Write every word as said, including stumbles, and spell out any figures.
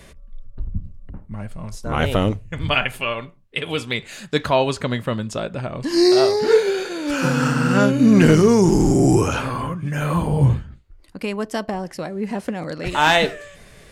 My phone. It's not My me. phone. My phone. It was me. The call was coming from inside the house. Oh. No. Oh, no. Okay, what's up, Alex? Why are we half an hour late? I...